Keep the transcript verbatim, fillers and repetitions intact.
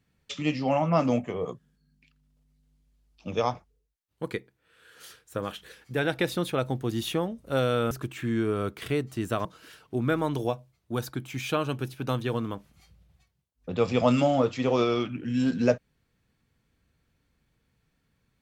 du jour au lendemain, donc euh, on verra. Ok, ça marche. Dernière question sur la composition. Euh, est-ce que tu euh, crées tes arrangements au même endroit ou est-ce que tu changes un petit peu d'environnement? D'environnement, tu veux dire euh, la